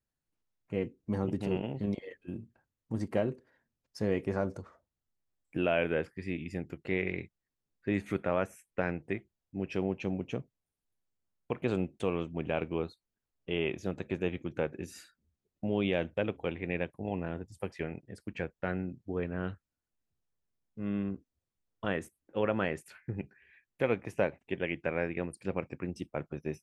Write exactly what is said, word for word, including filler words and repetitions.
que, mejor dicho, Ujú. el nivel musical se ve que es alto. La verdad es que sí, y siento que se disfruta bastante, mucho, mucho, mucho, porque son solos muy largos, eh, se nota que la dificultad es muy alta, lo cual genera como una satisfacción escuchar tan buena mm, maes- obra maestra. Claro que está, que la guitarra, digamos que es la parte principal pues de,